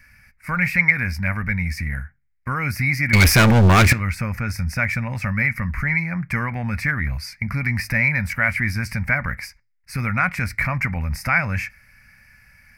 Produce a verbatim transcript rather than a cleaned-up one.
Furnishing it has never been easier. Burrow's easy-to-assemble modular sofas and sectionals are made from premium, durable materials, including stain and scratch-resistant fabrics, so they're not just comfortable and stylish,